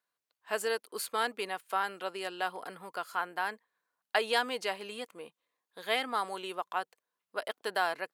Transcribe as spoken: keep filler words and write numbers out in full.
حضرت عثمان بن عفان رضی اللہ عنہ کا خاندان ایام جاہلیت میں غیر معمولی وقعت و اقتدار رکھتا